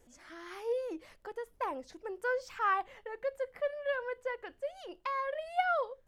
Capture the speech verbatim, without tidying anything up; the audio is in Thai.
ใช่ก็จะแต่งชุดเป็นเจ้าชายแล้วก็จะขึ้นเรือมาเจอกับเจ้าหญิงแอเรียล